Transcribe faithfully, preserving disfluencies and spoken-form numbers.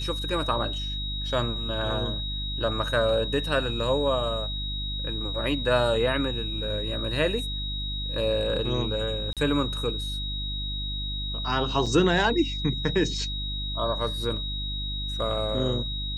شفت كده ما اتعملش عشان اه. آه، لما خ- اديتها اللي هو المعيد ده يعمل ال- يعملها لي، آه، اه الفيلمنت خلص على حظنا يعني. ماشي. على حظنا. ف اه